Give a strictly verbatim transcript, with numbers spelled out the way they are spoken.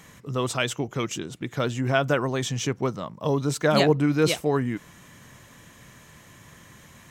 those high school coaches because you have that relationship with them. Oh, this guy yeah. will do this yeah. for you.